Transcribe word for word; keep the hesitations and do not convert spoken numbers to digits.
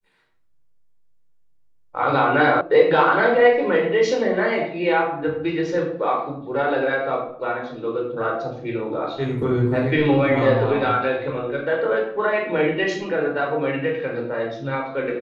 हाँ गाना, एक गाना क्या है कि मेडिटेशन है ना, है कि आप जब भी जैसे आपको बुरा लग रहा है तो आप गाने सुन लोगे तो थोड़ा अच्छा फील होगा। बिल्कुल बिल्कुल। हैप्पी मोमेंट है तो भी हाँ गाने के मन करता है, तो एक पूरा एक मेडिटेशन कर देता है, आपको मेडिटेट कर देता है, इसमें आपका